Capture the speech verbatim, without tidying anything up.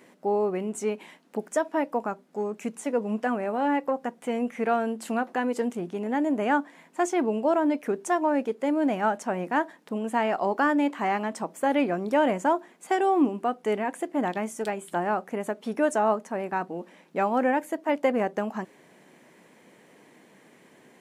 같고 왠지 복잡할 것 같고 규칙을 몽땅 외워야 할 것 같은 그런 중압감이 좀 들기는 하는데요. 사실 몽골어는 교차어이기 때문에요. 저희가 동사의 어간의 다양한 접사를 연결해서 새로운 문법들을 학습해 나갈 수가 있어요. 그래서 비교적 저희가 뭐 영어를 학습할 때 배웠던 관